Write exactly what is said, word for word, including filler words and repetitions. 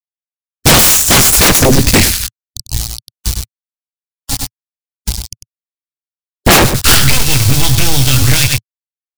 Positiv.